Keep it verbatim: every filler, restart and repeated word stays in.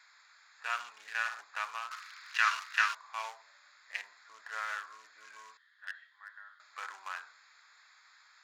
Sang Nila Utama, Chang Chang Hao, and Sudra Rujulu Lakshmana Perumal.